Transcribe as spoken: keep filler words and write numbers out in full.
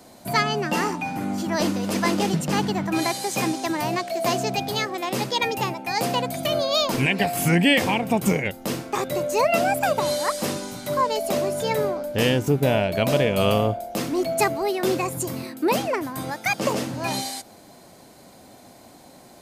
さえな、ヒロインと一番距離近いけど友達としか見てもらえなくて最終的には振られたキャラみたいな顔してるくせに。なんかすげえ腹立つ。だってじゅうななさいだよ。彼氏欲しいもん。えー、そうか、頑張れよ。めっちゃ棒読みだし無理なのは分かってる。